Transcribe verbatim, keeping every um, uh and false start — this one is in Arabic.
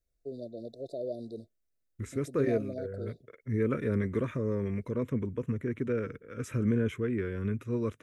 مضغوطة أوي عندنا. بس يا بس اسطى، الدنيا هي عاملة معاكم ال- إيه؟ هي لا يعني الجراحة مقارنة بالبطنة كده كده أسهل منها شوية. يعني أنت تقدر